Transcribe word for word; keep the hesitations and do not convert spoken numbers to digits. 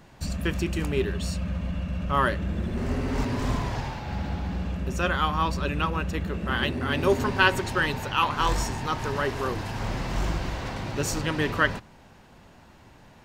fifty-two meters. Alright. Is that an outhouse? I do not want to take... A, I, I know from past experience, the outhouse is not the right road. This is going to be the correct...